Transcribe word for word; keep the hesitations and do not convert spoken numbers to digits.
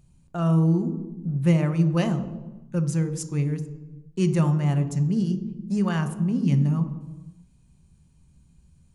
"Oh, very well," observed Squares. "It don't matter to me. You ask me, you know."